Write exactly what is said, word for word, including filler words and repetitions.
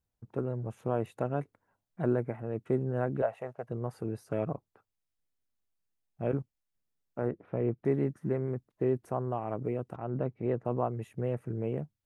ابتدى المشروع يشتغل. قال لك احنا نبتدي نرجع شركة النصر للسيارات. حلو. في- فيبتدي تلم، تبتدي تصنع عربيات عندك، هي طبعا مش مية في المية.